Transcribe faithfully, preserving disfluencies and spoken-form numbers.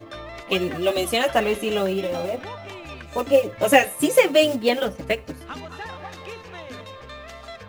que lo mencionas, tal vez sí lo iré a ver. Porque, o sea, sí se ven bien los efectos.